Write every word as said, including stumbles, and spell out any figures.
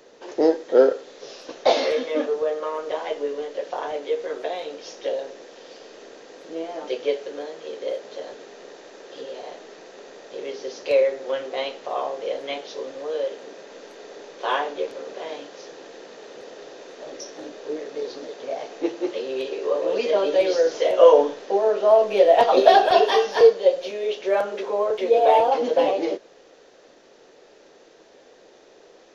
I remember when Mom died, we went to five different banks to yeah. to get the money that uh, he had. He was just scared one bank fall, the next one would. Five different banks. That's weird, isn't it, Jack? he, what we thought they were say, oh, poor as all get out. he, he, he did the Jewish drum corps to yeah. the bank to the bank.